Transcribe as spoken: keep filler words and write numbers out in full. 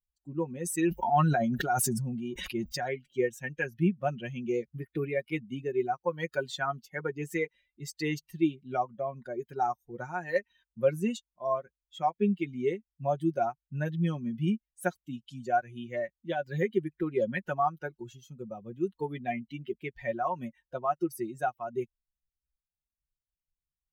स्कूलों में सिर्फ ऑनलाइन क्लासेस होंगी कि चाइल्ड केयर सेंटर्स भी बंद रहेंगे। विक्टोरिया के दीगर इलाकों में कल शाम छह बजे से स्टेज थ्री लॉकडाउन का इतलाक हो रहा है। वर्जिश और शॉपिंग के लिए मौजूदा नरमियों में भी सख्ती की जा रही है। याद रहे कि विक्टोरिया में तमाम तर कोशिशों के बावजूद कोविड नाइन्टीन के फैलाव में तवातुर से इजाफा देख